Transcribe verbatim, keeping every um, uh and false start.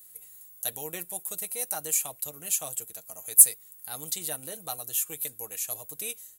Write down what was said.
তাই বোর্ডের পক্ষ থেকে তাদের সব ধরনের সহযোগিতা করা হয়েছে, এমনটি জানলেন বাংলাদেশ ক্রিকেট বোর্ডের সভাপতি